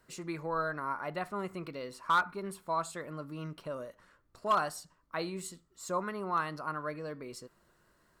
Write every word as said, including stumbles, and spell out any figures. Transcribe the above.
should be horror or not. I definitely think it is. Hopkins, Foster, and Levine kill it. Plus, I use so many lines on a regular basis.